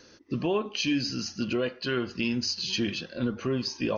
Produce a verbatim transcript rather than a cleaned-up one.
The board chooses the director of the institute and approves the